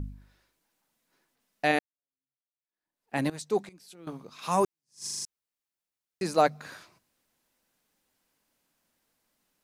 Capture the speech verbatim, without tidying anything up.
And, and he was talking through how he's like